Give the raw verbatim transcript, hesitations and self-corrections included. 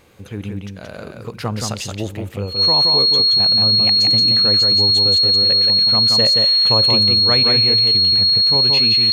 including uh, we've got drummers such as Wolfgang Kraftwerk, talks about the moment he accidentally created the world's first ever electronic drum set, Clive Dean of Radiohead, Kieran Pember Prodigy,